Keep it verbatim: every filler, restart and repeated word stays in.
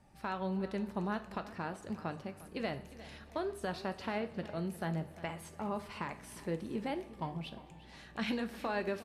Erfahrungen mit dem Format Podcast im Kontext Events. Und Sascha teilt mit uns seine Best-of-Hacks für die Eventbranche. Eine Folge